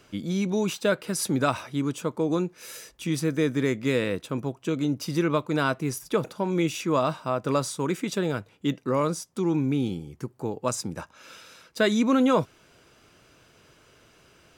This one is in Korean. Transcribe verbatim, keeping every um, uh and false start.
이 부 시작했습니다. 이 부 첫 곡은 G세대들에게 전폭적인 지지를 받고 있는 아티스트죠. 톰미 씨와 들라소울이 피처링한 It Runs Through Me 듣고 왔습니다. 자, 이 부는요.